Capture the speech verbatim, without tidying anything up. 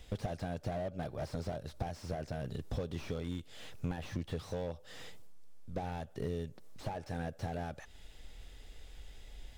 سلطنت طلب نگو، اصلا پس سلطنت پادشاهی مشروطه خواه، بعد سلطنت طلب،